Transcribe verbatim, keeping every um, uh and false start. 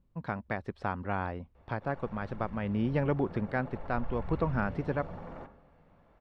ต้องขังแปดสิบสามรายภายใต้กฎหมายฉบับใหม่นี้ยังระบุถึงการติดตามตัวผู้ต้องหาที่จะรับ